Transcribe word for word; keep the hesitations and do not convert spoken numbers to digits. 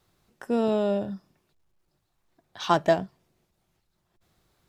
个好的。